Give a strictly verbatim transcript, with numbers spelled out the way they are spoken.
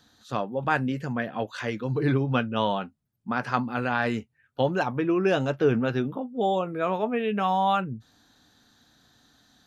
สอบว่าบ้านนี้ทำไมเอาใครก็ไม่รู้มานอน มาทำอะไร ผมหลับไม่รู้เรื่อง ก็ตื่นมาถึงก็วน แล้วเราก็ไม่ได้นอน